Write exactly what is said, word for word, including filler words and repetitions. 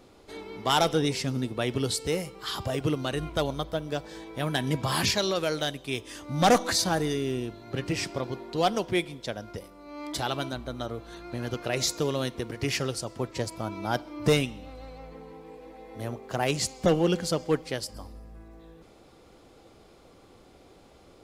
భారతదేశానికి బైబిల్ వస్తే ఆ బైబిల్ మరింత ఉన్నతంగా ఏమన్నా అన్ని భాషల్లో వెళ్ళడానికి మరొకసారి బ్రిటిష్ ప్రభుత్వాన్ని ఉపయోగించాడు అంతే. చాలామంది అంటున్నారు మేమేదో క్రైస్తవులం అయితే బ్రిటిష్ వాళ్ళకి సపోర్ట్ చేస్తాం. నథింగ్. మేము క్రైస్తవులకు సపోర్ట్ చేస్తాం.